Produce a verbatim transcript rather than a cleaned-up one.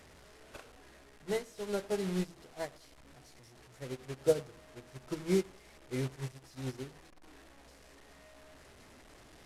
Mais sur notre musique hack, parce que c'est avec le code le plus connu et le plus utilisé,